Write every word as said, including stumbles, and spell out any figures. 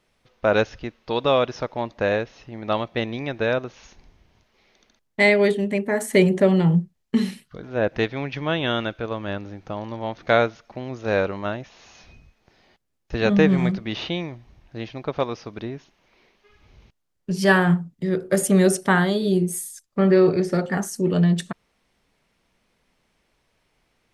Parece que toda hora isso acontece e me dá uma peninha delas. É, hoje não tem passeio, então não. Pois é, teve um de manhã, né, pelo menos, então não vão ficar com zero, mas. Você já teve muito Uhum. bichinho? A gente nunca falou sobre isso. Já, eu- assim, meus pais, quando eu, eu sou a caçula, né, de